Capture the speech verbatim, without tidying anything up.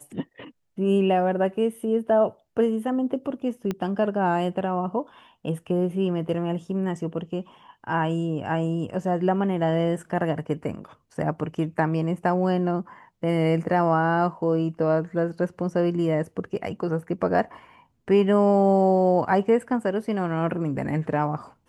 Sí, la verdad que sí he estado, precisamente porque estoy tan cargada de trabajo, es que decidí meterme al gimnasio porque hay, hay, o sea, es la manera de descargar que tengo. O sea, porque también está bueno tener el trabajo y todas las responsabilidades porque hay cosas que pagar, pero hay que descansar o si no, no rinde en el trabajo.